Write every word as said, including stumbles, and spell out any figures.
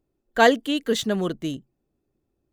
கல்கி கிருஷ்ணமூர்த்தி.